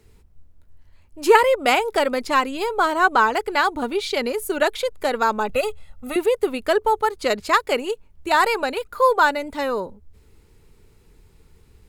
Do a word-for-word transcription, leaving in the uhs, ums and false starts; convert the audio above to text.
જ્યારે બેંક કર્મચારીએ મારા બાળકના ભવિષ્યને સુરક્ષિત કરવા માટે વિવિધ વિકલ્પો પર ચર્ચા કરી ત્યારે મને ખૂબ આનંદ થયો.